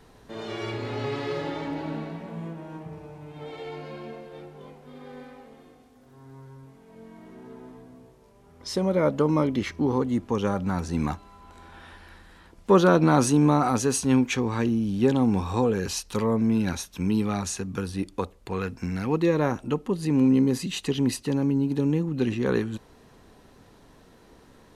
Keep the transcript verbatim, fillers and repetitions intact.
Jsem rád doma, když uhodí pořádná zima. Pořádná zima a ze sněhu čouhají jenom holé stromy a stmívá se brzy odpoledne. Od jara do podzimu mě mezi čtyřmi stěnami nikdo neudrží, ale